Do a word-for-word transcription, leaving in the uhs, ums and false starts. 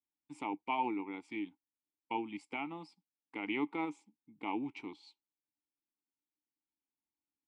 Sao Paulo, Brasil. Paulistanos, cariocas, gauchos.